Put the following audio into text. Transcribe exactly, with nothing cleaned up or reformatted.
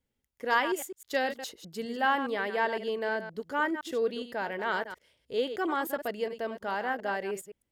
Christchurch जिल्लान्यायालयेन दुकान चोरी कारणात् एकमासपर्यन्तं कारागारे